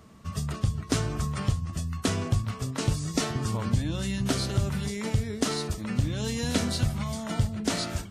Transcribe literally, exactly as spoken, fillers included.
For millions of years and millions of homes,